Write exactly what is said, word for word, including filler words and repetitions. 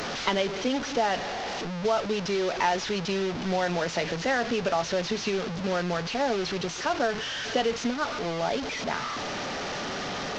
And I think that what we do as we do more and more psychotherapy, but also as we do more and more tarot, is we discover that it's not like that.